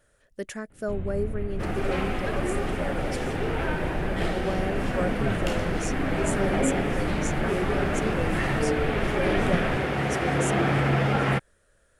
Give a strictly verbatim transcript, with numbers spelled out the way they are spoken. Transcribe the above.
The track fell wavering into the green depths of the forest. A wail of broken thorns, slain saplings, bluebirds and wolves, ran down as with a sound.